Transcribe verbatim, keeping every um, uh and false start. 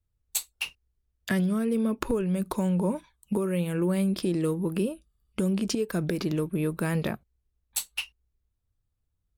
Anywali mapol me Congo guringo lweny ki i lobogi dong gitye ka bedo i lobo Uganda.